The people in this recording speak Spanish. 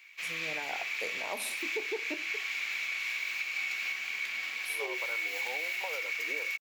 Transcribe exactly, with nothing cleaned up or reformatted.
Señora, da pena. No, para mí es un modelo a seguir.